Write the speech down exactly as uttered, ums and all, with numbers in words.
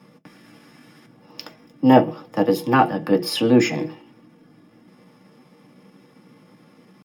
No, that is not a good solution.